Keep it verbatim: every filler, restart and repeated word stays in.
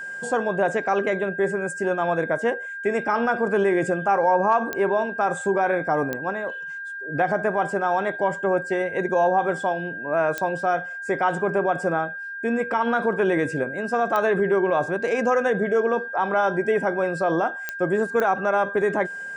সমস্যার মধ্যে আছে। কালকে একজন পেশেন্ট ছিলেন আমাদের কাছে, তিনি কান্না করতে লেগেছেন তার অভাব এবং তার সুগারের কারণে, মানে দেখাতে পারছে না, অনেক কষ্ট হচ্ছে, এদিকে অভাবের সংসার, সে কাজ করতে পারছে না, তিনি কান্না করতে লেগেছিলেন। ইনশাল্লাহ তাদের ভিডিওগুলো আসবে। তো এই ধরনের ভিডিওগুলো আমরা দিতেই থাকবো ইনশাল্লাহ। তো বিশেষ করে আপনারা পেতে থাক